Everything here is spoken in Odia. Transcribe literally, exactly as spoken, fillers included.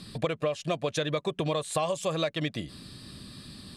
ଉପରେ ପ୍ରଶ୍ନ ପଚାରିବାକୁ ତୁମର ସାହସ ହେଲା କେମିତି?